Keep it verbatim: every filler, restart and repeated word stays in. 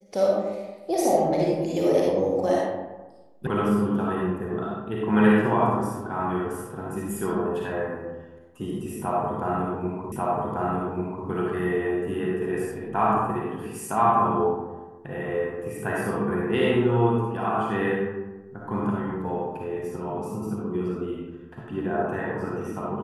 detto, io sarò un marito migliore comunque. Quello assolutamente, ma e come l'hai trovato questo cambio, questa transizione? Cioè, ti, ti sta portando comunque, ti sta portando comunque quello che ti, ti eri aspettato, ti eri prefissato, o eh, ti stai sorprendendo, ti piace? Raccontami un po', che sono abbastanza curioso di capire a te cosa ti sta portando.